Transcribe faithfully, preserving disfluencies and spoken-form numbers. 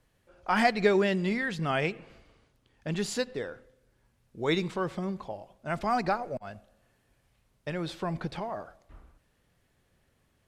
I had to go in New Year's night and just sit there, waiting for a phone call. And I finally got one, and it was from Qatar.